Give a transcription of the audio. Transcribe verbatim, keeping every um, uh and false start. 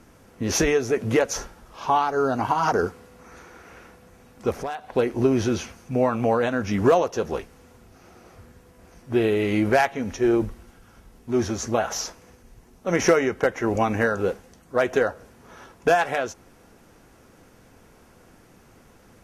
You see, as it gets hotter and hotter, the flat plate loses more and more energy relatively. The vacuum tube loses less. Let me show you a picture of one here, that right there. That has